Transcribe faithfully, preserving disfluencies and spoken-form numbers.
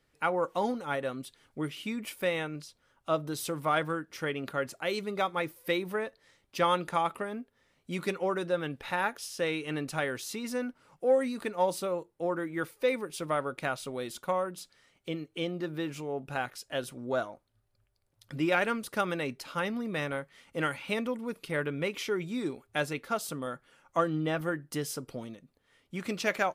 Our own items, we're huge fans of the Survivor trading cards. I even got my favorite, John Cochran. You can order them in packs, say an entire season, or you can also order your favorite Survivor Castaways cards in individual packs as well. The items come in a timely manner and are handled with care to make sure you, as a customer, are never disappointed. You can check out